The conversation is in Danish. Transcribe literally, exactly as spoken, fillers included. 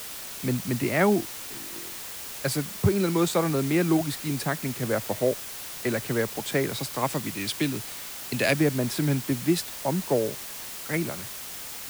Men, men det er jo... Altså, på en eller anden måde, så er der noget mere logisk i, en tackling kan være for hård, eller kan være brutal, og så straffer vi det i spillet, end der er ved, at man simpelthen bevidst omgår reglerne.